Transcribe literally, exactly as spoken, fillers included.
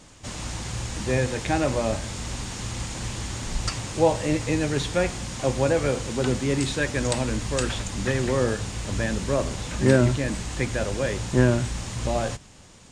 there's a kind of a, well, in, in the respect of whatever, whether it be eighty-second or one hundred first, they were a band of brothers. Yeah. You can't take that away. Yeah. But